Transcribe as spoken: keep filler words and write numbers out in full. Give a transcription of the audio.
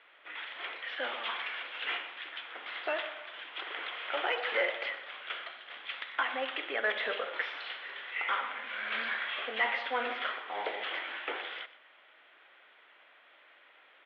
So, but I liked it. I might get the other two books. Um, the next one's called